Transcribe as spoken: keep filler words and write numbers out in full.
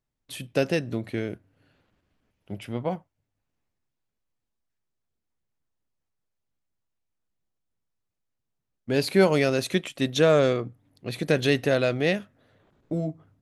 au-dessus de ta tête, donc, euh, donc tu peux pas. Mais est-ce que, regarde, est-ce que tu t'es déjà, euh, est-ce que t'as déjà été à la mer ou